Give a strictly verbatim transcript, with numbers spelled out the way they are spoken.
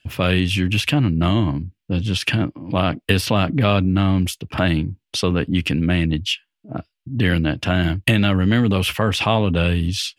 phase, you're just kind of numb. That's just kind of like, it's like God numbs the pain so that you can manage uh, during that time. And I remember those first holidays,